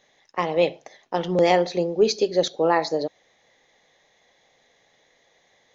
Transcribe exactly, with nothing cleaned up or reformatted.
Ara bé, els models lingüístics escolars desenvolupats